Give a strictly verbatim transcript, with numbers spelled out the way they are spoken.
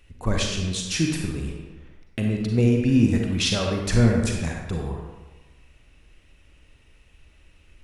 questions truthfully, and it may be that we shall return to that door.